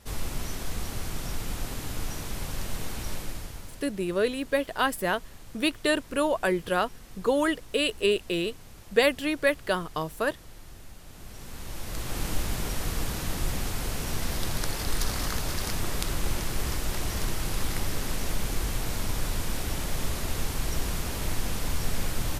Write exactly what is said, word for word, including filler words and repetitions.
تہٕ دیوالی پٮ۪ٹھ آسیا Victor pro ultra gold A A A battery پٮ۪ٹھ کانٛہہ آفر؟